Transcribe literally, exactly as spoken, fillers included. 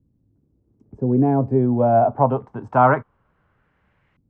So we now do uh, a product that's direct